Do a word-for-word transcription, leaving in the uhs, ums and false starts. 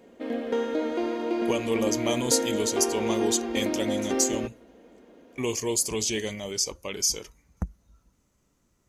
Cuando las manos y los estómagos entran en acción, los rostros llegan a desaparecer.